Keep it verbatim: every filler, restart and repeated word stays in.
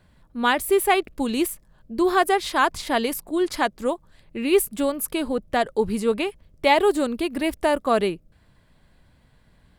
Merseyside police দুহাজার সাত সালে স্কুলছাত্র রিস জোনসকে হত্যার অভিযোগে তেরো জনকে গ্রেফতার করে।